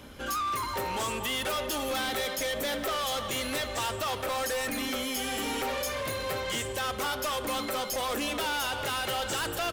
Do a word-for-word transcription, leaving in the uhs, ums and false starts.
मंदिर दुआरे केबे तो दिने पाद पड़ेनी गीता भागवत पढ़िबा तार जात